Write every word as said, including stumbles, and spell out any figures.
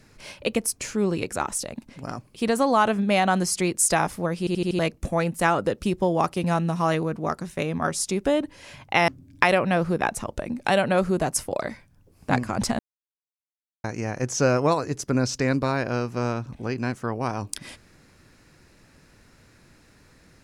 It gets truly exhausting. Wow. He does a lot of man on the street stuff where he, he like points out that people walking on the Hollywood Walk of Fame are stupid. And I don't know who that's helping. I don't know who that's for, that mm. content. Uh, yeah, it's uh, well, it's been a standby of uh, late night for a while.